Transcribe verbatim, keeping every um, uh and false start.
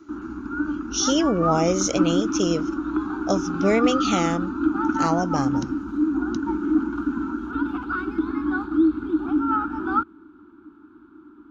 He was a native of Birmingham, Alabama.